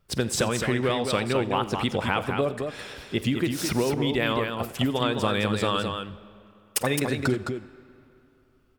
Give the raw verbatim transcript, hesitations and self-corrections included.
It's been selling pretty well, so I know lots of people have the book. If you could throw me down a few lines on Amazon, I think it's a good